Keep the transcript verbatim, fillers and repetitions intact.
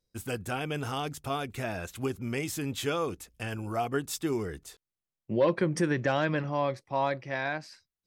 It's the Diamond Hogs Podcast with Mason Choate and Robert Stewart. Welcome to the Diamond Hogs Podcast.